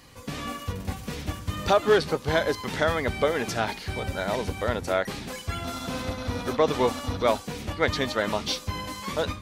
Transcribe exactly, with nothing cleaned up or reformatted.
Pepper is, prepar is preparing a burn attack. What the hell is a burn attack? Your brother will, well, he won't change very much. Uh,